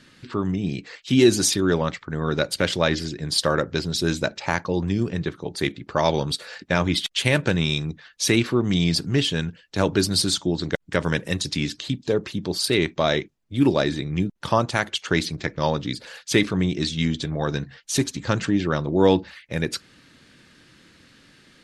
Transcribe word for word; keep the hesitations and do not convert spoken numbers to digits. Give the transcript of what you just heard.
For me, he is a serial entrepreneur that specializes in startup businesses that tackle new and difficult safety problems. Now he's championing Safer Me's mission to help businesses, schools, and government entities keep their people safe by utilizing new contact tracing technologies. Safer Me is used in more than sixty countries around the world, and it's